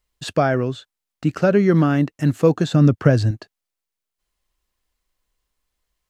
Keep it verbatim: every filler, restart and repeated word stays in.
spirals, declutter your mind and focus on the present.